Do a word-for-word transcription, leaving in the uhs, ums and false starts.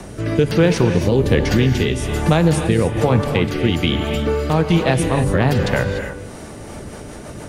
The threshold voltage ranges minus zero point eight three volts. R D S on parameter.